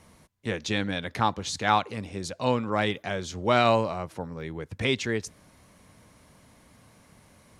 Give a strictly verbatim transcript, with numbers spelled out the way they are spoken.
Yeah, Jim, an accomplished scout in his own right as well, uh, formerly with the Patriots.